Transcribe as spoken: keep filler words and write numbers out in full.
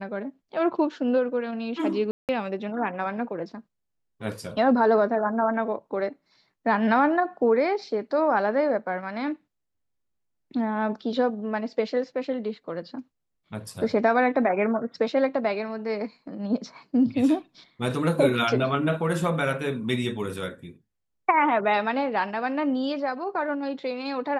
রান্না করে। এবার খুব সুন্দর করে উনি সাজিয়ে গুছিয়ে আমাদের জন্য রান্না বান্না করেছে। আচ্ছা এবার ভালো কথা, রান্না বান্না করে রান্না বান্না করে সে তো আলাদাই ব্যাপার, মানে আহ কি সব মানে স্পেশাল স্পেশাল ডিশ করেছে। আচ্ছা তো সেটা আবার একটা ব্যাগের স্পেশাল একটা ব্যাগের মধ্যে নিয়েছে, নিয়ে মানে তোমরা ও রান্না বান্না করে সব বেড়াতে বেরিয়ে পড়েছো আর কি? হ্যাঁ হ্যাঁ, ব্যা- মানে রান্না বান্না নিয়ে যাব, কারণ ওই ট্রেনে ওঠার